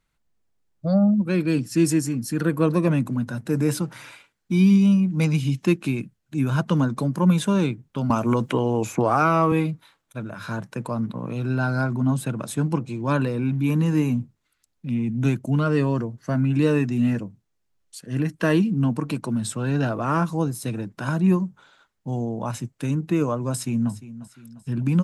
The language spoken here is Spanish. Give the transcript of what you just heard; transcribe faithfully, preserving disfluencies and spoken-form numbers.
Oh, ok, ok. Sí, sí, sí, sí, recuerdo que me comentaste de eso y me dijiste que ibas a tomar el compromiso de tomarlo todo suave, relajarte cuando él haga alguna observación, porque igual él viene de, eh, de cuna de oro, familia de dinero. O sea, él está ahí no porque comenzó desde abajo, de secretario o asistente o algo así, no. Él vino